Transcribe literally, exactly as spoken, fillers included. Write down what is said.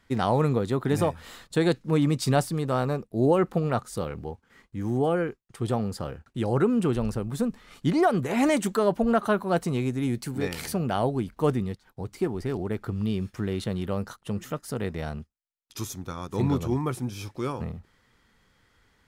나오는 거죠. 그래서 네. 저희가 뭐 이미 지났습니다는 오월 폭락설, 뭐 유월 조정설, 여름 조정설, 무슨 일 년 내내 주가가 폭락할 것 같은 얘기들이 유튜브에 네. 계속 나오고 있거든요. 어떻게 보세요? 올해 금리, 인플레이션 이런 각종 추락설에 대한. 좋습니다. 너무 생각은. 좋은 말씀 주셨고요. 네.